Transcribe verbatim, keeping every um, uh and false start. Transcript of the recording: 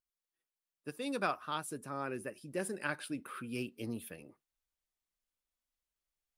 The thing about Hasatan is that he doesn't actually create anything.